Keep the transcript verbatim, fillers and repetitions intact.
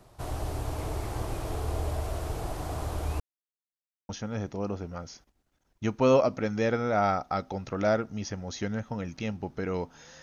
Emociones de todos los demás. Yo puedo aprender a, a controlar mis emociones con el tiempo, pero